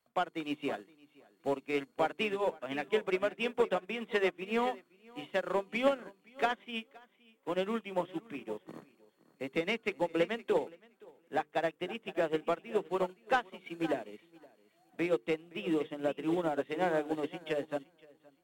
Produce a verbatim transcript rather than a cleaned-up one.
parte inicial, porque el partido en aquel primer tiempo también se definió y se rompió casi con el último suspiro. Este, en este complemento, las características del partido fueron casi similares. Veo tendidos en la tribuna Arsenal algunos hinchas de San